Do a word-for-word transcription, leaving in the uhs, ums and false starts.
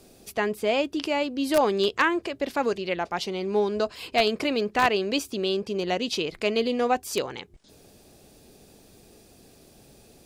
istanze etiche ai bisogni, anche per favorire la pace nel mondo e a incrementare investimenti nella ricerca e nell'innovazione.